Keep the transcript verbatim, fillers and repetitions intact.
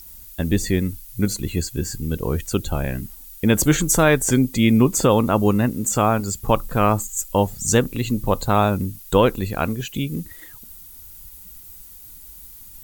ein bisschen nützliches Wissen mit euch zu teilen. In der Zwischenzeit sind die Nutzer- und Abonnentenzahlen des Podcasts auf sämtlichen Portalen deutlich angestiegen.